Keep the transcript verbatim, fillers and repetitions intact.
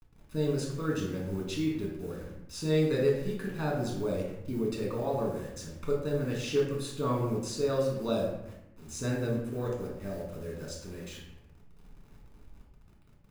famous clergyman who achieved it for him, saying that if he could have his way, he would take all the rents and put them in a ship of stone with sails of lead and send them forthwith hell to their destination.